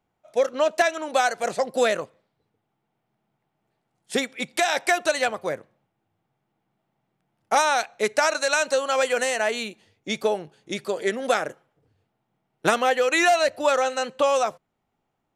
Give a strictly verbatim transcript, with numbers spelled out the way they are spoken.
por, no están en un bar, pero son cueros. Sí, ¿y qué, a qué usted le llama cuero? Ah, estar delante de una bellonera ahí y, con, y con, en un bar. La mayoría de cueros andan todas